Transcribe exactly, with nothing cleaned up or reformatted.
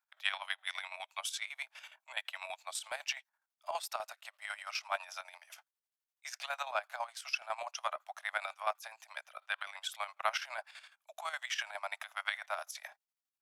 Dijelovi bili mutno sivi, neki mutno smeđi, a ostatak je bio još manje zanimljiv. Izgledala je kao isušena močvara pokrivena dva centimetra debelim slojem prašine u kojoj više nema nikakve vegetacije.